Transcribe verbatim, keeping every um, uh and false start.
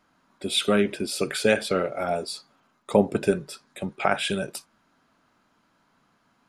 described his successor as "competent, compassionate".